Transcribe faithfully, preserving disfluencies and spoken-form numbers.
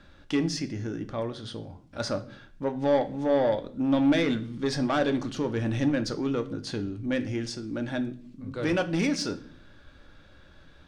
gensidighed i Paulus' ord. Altså, hvor, hvor, hvor normalt, hvis han var i den kultur, vil han henvende sig udelukkende til mænd hele tiden, men han vender den hele tiden.